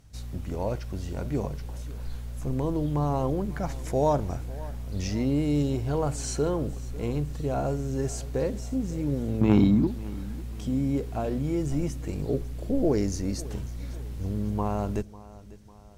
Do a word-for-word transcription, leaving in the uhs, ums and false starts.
bióticos e abióticos, formando uma única forma de relação entre as espécies e um meio que ali existem ou coexistem numa determinada